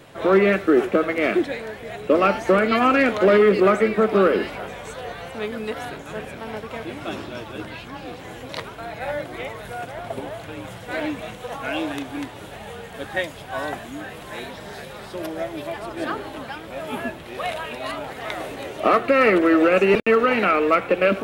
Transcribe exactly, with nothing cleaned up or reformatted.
Three entries coming in. So let's bring them on in, please. Looking for three. Magnificent. That's another guy. Okay, we ready in the arena. Looking this